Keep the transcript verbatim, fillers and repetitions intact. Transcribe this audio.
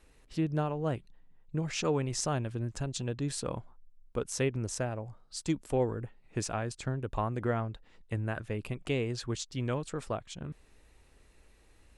He did not alight, nor show any sign of an intention to do so, but sate in the saddle, stooped forward, his eyes turned upon the ground, in that vacant gaze which denotes reflection.